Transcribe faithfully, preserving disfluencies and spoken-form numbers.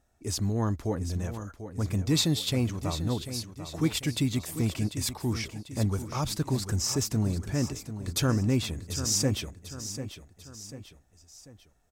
is more important than ever. When conditions change without notice, quick strategic thinking is crucial. And with obstacles consistently impending, determination is essential.